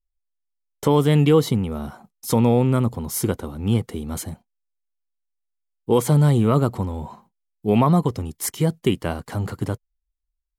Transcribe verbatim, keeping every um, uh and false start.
当然両親にはその女の子の姿は見えていません。幼い我が子のおままごとに付き合っていた感覚だ。